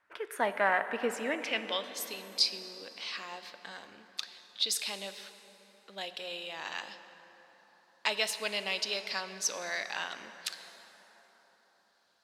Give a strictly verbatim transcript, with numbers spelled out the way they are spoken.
I think it's like a, because you and Tim both seem to have um, just kind of like a, uh, I guess when an idea comes or um,